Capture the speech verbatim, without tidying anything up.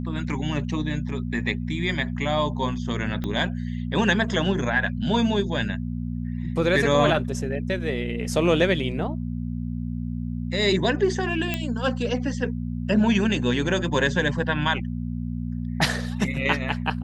esto dentro como un show dentro detective mezclado con sobrenatural. Es una mezcla muy rara, muy muy buena. Podría ser como el Pero antecedente de Solo Leveling, ¿no? eh, igual vi Solo Leveling, no, es que este se- es muy único, yo creo que por eso le fue tan mal. Eh,